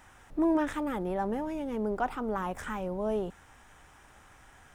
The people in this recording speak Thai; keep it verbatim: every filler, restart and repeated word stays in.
มึงมาขนาดนี้แล้วไม่ว่ายังไงมึงก็ทำร้ายใครเว้ย